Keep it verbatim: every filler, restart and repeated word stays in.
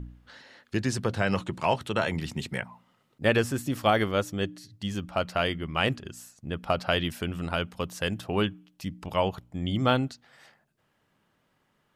Wird diese Partei noch gebraucht oder eigentlich nicht mehr? Ja, das ist die Frage, was mit diese Partei gemeint ist. Eine Partei, die fünf Komma fünf Prozent holt, die braucht niemand.